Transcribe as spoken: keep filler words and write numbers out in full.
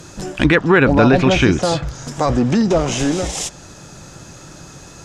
and get rid of the little shoots. Ça par des billes d'argile.